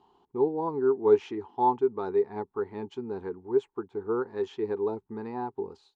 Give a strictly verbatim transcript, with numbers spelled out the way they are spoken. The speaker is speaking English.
No longer was she haunted by the apprehension that had whispered to her as she had left Minneapolis.